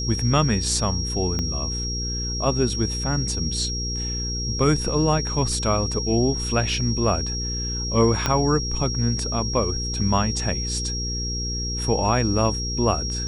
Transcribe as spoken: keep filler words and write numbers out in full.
With mummies some fall in love, others with phantoms, both alike hostile to all flesh and blood. Oh, how repugnant are both to my taste, for I love blood.